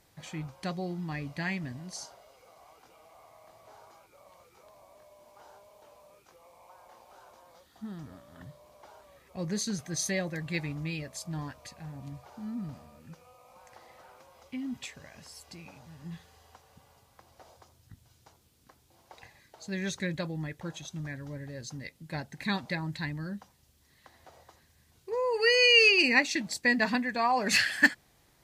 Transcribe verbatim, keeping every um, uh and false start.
actually double my diamonds. Hmm. Oh, this is the sale they're giving me. It's not, um, hmm. Interesting. So they're just going to double my purchase no matter what it is. And it got the countdown timer. Ooh-wee! I should spend a hundred dollars.